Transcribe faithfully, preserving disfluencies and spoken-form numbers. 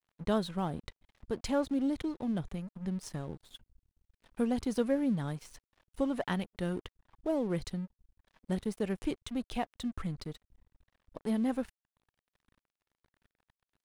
does write, but tells me little or nothing of themselves. Her letters are very nice, full of anecdote, well written, letters that are fit to be kept and printed, but they are never